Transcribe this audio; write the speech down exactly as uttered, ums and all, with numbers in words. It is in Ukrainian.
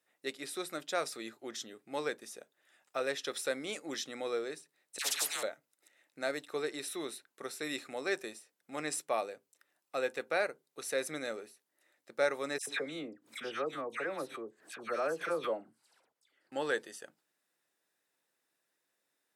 як Ісус навчав своїх учнів молитися. Але щоб самі учні молились, це все. Навіть коли Ісус просив їх молитись, вони спали. Але тепер усе змінилось. Тепер вони самі, без жодного примусу, збирались разом молитися.